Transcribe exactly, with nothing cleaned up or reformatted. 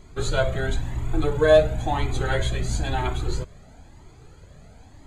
receptors, and the red points are actually synapses.